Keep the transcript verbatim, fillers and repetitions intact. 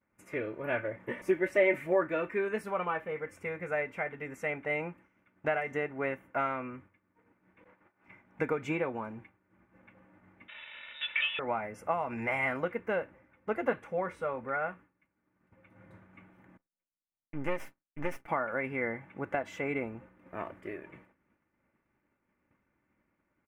Two, whatever. Super Saiyan four Goku. This is one of my favorites too, because I tried to do the same thing that I did with um, the Gogeta one. Otherwise, oh man, look at the look at the torso, bruh. This this part right here with that shading. Oh, dude.